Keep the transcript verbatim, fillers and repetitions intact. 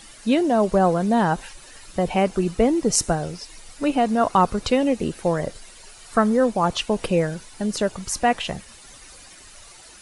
You know well enough that had we been disposed, we had no opportunity for it, from your watchful care and circumspection.